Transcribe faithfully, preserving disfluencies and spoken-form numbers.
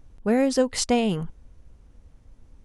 Where is Oak staying?